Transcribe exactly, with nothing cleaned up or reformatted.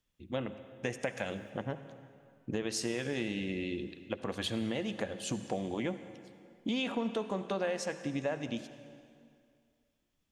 Bueno, destacado. Ajá. Debe ser eh, la profesión médica, supongo yo. Y junto con toda esa actividad dirige